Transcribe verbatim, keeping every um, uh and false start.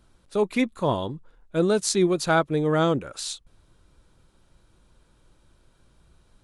So keep calm and let's see what's happening around us.